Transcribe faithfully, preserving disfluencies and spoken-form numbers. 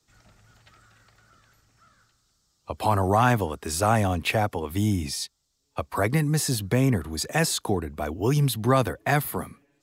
Upon arrival at the Zion Chapel of Ease, a pregnant Missus Baynard was escorted by William's brother, Ephraim,